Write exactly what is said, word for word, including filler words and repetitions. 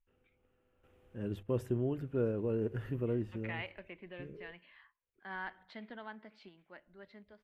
Eh, risposte multiple, quale... bravissimo. Ok, ok, ti do le opzioni. Uh, centonovantacinque, duecentosei,